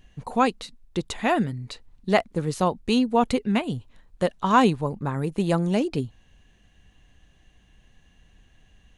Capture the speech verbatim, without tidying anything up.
Quite determined, let the result be what it may, that I won't marry the young lady."